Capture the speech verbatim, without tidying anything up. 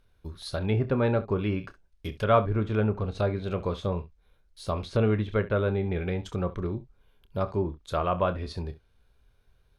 సన్నిహితమైన colleague ఇతర అభిరుచులను కొనసాగించడం కోసం సంస్థను విడిచిపెట్టాలని నిర్ణయించుకున్నప్పుడు నాకు చాలా బాధేసింది.